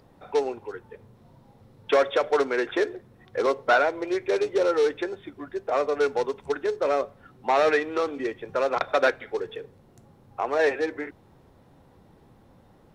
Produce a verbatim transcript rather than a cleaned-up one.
আক্রমণ করেছেন, চড়চাপড় মেরেছেন এবং প্যারামিলিটারি যারা রয়েছেন সিকিউরিটি তারা তাদের মদত করেছেন, তারা মারার ইন্ধন দিয়েছেন, তারা ধাক্কাধাক্কি করেছেন। আমরা এদের